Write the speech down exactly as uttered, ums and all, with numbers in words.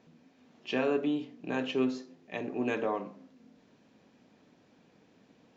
Jalebi Nachos and Unadon